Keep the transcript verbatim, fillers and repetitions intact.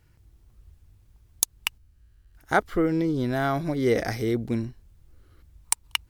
Aprɔw no nyinaa ho yɛ ahabun.